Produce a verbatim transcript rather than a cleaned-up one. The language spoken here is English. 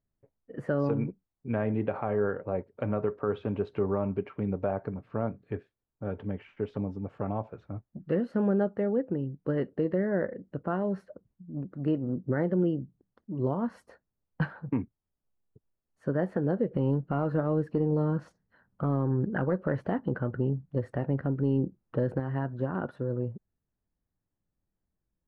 So So now you need to hire like another person just to run between the back and the front if uh, to make sure someone's in the front office, huh? there's someone up there with me, but they there the files get randomly lost. Hmm. So that's another thing. Files are always getting lost. Um, I work for a staffing company. The staffing company does not have jobs really.